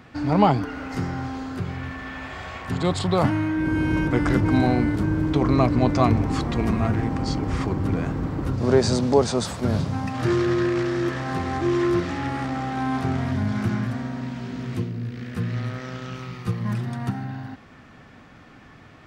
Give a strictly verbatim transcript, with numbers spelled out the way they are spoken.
Нормально. Ждет суда. Pe cred că m-au turnat motanul, fătul în aripă să-l fut, ble. Vrei să zbori sau să fumezi?